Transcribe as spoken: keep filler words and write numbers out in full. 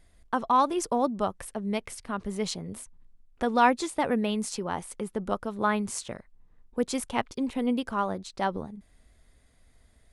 Of all these old books of mixed compositions, the largest that remains to us is the Book of Leinster, which is kept in Trinity College, Dublin.